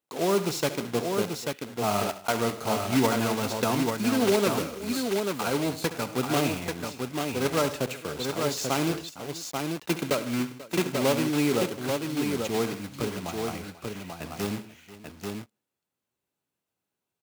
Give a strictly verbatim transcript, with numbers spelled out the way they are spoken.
or the second book, or that, the second book uh, I wrote called uh, "You Are Now Less Dumb." Either one of those, either one of those, I will pick up with my hands. Up with my whatever I touch first, whatever I will sign it. I will sign it. Think about you. Think, think lovingly about the lovingly about joy that you put into my life. Put into my life, and then, and then.